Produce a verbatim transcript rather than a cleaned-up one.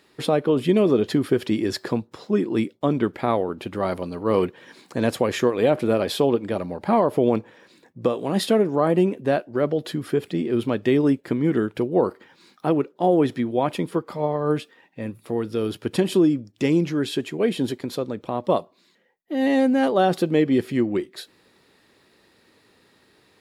motorcycles, you know that a two fifty is completely underpowered to drive on the road. And that's why shortly after that, I sold it and got a more powerful one. But when I started riding that Rebel two fifty, it was my daily commuter to work. I would always be watching for cars and for those potentially dangerous situations that can suddenly pop up. And that lasted maybe a few weeks.